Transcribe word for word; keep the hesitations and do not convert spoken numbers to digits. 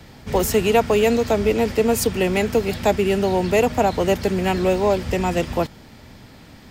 Seguir apoyando también el tema del suplemento que está pidiendo bomberos para poder terminar luego el tema del corte.